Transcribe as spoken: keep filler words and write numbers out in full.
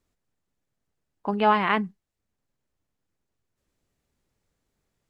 Con dâu ai hả anh?